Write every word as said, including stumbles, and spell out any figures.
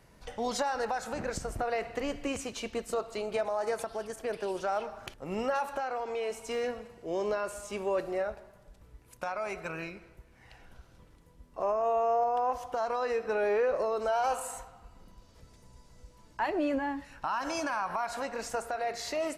У Жаны ваш выигрыш составляет три тысячи пятьсот тенге. Молодец, аплодисменты, Ужан. На втором месте у нас сегодня второй игры. О, второй игры у нас... Амина. Амина, ваш выигрыш составляет шесть